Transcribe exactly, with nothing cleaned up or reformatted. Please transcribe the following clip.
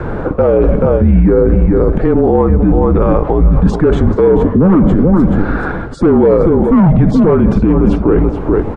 Uh, uh, the, uh, the uh, panel on the, on, uh, on the discussion of origins. So, uh, so before we get started today, let's pray. Let's pray.